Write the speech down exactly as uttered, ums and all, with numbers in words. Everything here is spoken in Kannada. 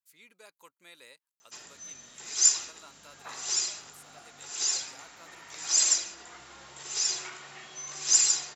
ಫೀಡ್ಬ್ಯಾಕ್ ಕೊಟ್ಮೇಲೆ ಅದ್ರ ಬಗ್ಗೆ ನೀವೇನು ಮಾಡಲ್ಲ ಅಂತಾದ್ರೆ ಸಲಹೆ ಬೇಕು ಯಾಕಾದ್ರೂ ಕೇಳಿ.